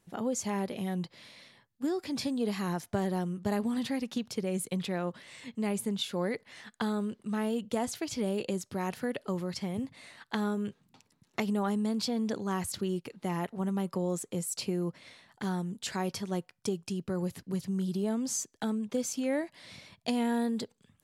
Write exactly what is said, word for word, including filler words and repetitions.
I've always had and will continue to have, but um, but I want to try to keep today's intro nice and short. Um, my guest for today is Bradford Overton. Um, I know I mentioned last week that one of my goals is to um, try to like dig deeper with with mediums um, this year, and